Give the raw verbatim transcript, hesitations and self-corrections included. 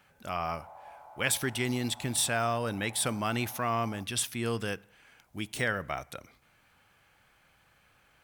uh, West Virginians can sell and make some money from and just feel that we care about them.